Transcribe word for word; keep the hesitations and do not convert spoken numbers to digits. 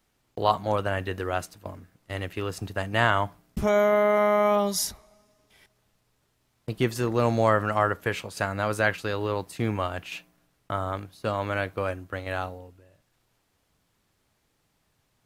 a lot more than I did the rest of them. And if you listen to that now, pearls, it gives it a little more of an artificial sound. That was actually a little too much. Um, so I'm going to go ahead and bring it out a little bit.